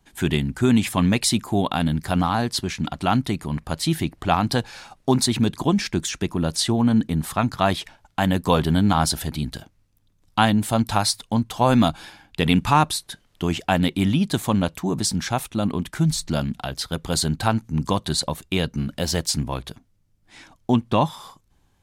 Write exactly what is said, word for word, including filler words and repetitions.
für den König von Mexiko einen Kanal zwischen Atlantik und Pazifik plante und sich mit Grundstücksspekulationen in Frankreich eine goldene Nase verdiente. Ein Phantast und Träumer, der den Papst durch eine Elite von Naturwissenschaftlern und Künstlern als Repräsentanten Gottes auf Erden ersetzen wollte. Und doch